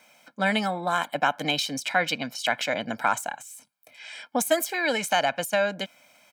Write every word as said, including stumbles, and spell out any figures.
learning a lot about the nation's charging infrastructure in the process. Well, since we released that episode,